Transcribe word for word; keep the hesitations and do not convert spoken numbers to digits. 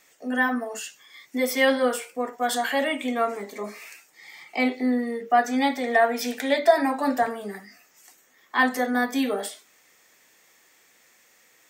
gramos de C O dos por pasajero y kilómetro. El, el patinete y la bicicleta no contaminan. Alternativas.